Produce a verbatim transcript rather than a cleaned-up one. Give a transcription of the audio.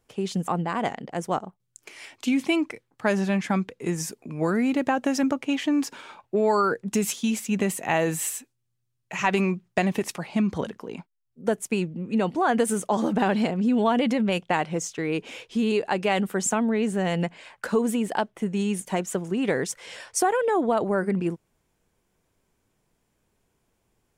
implications on that end as well. Do you think President Trump is worried about those implications, or does he see this as having benefits for him politically? Let's be, you know, blunt, this is all about him. He wanted to make that history. He, again, for some reason, cozies up to these types of leaders. So I don't know what we're going to be